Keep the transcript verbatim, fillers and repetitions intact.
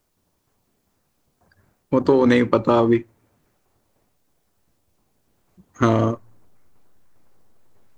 वो तो नहीं पता अभी। हाँ।